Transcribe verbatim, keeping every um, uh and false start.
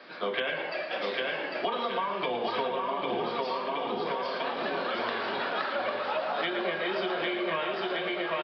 Okay? Okay? What are the Mongols called? Mongols called? Mongols called? And is it any, is it any